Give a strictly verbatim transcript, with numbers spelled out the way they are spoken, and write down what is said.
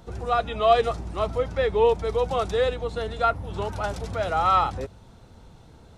Pro lado de nós, nós foi e pegou, pegou bandeira e vocês ligaram pro zão pra recuperar.